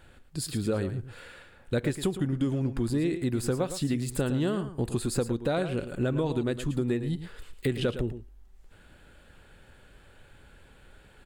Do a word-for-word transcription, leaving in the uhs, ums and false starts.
de ce qui vous arrive. La question que nous devons nous poser est de savoir s'il existe un lien entre ce sabotage, la mort de Matthew Donnelly et le Japon.